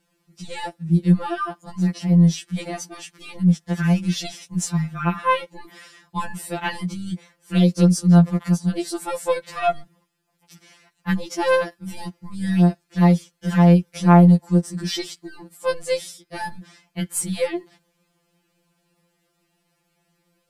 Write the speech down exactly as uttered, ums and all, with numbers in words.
Wir, wie immer, unser kleines Spiel erstmal spielen, nämlich drei Geschichten, zwei Wahrheiten. Und für alle, die vielleicht sonst unseren Podcast noch nicht so verfolgt haben, Anita wird mir gleich drei kleine, kurze Geschichten von sich ähm, erzählen.